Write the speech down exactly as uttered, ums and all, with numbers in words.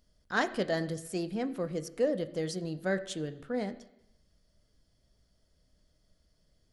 I could undeceive him for his good if there's any virtue in print.